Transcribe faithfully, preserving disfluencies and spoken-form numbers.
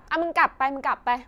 อ่ะมึงกลับไปมึงกลับไป